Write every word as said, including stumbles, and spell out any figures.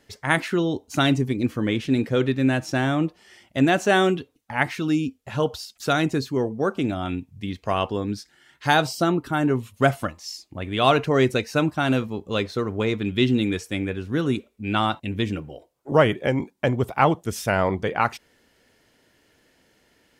There's actual scientific information encoded in that sound. And that sound actually helps scientists who are working on these problems have some kind of reference. Like the auditory, it's like some kind of like sort of way of envisioning this thing that is really not envisionable. Right. And and without the sound, they actually